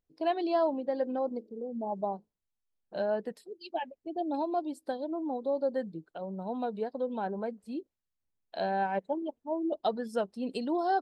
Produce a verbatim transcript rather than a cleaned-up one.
الكلام اليومي ده اللي بنقعد نتكلمه مع بعض. أه تتفاجئي بعد كده ان هما بيستغلوا الموضوع ده ضدك، او ان هما بياخدوا المعلومات دي أه عشان يحاولوا اه بالظبط ينقلوها